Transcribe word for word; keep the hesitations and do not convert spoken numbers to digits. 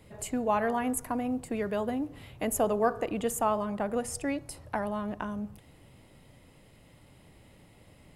Two water lines coming to your building, and so the work that you just saw along Douglas Street, or along um,